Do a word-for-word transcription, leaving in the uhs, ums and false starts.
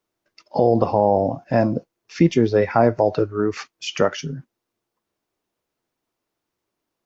old hall and features a high vaulted roof structure.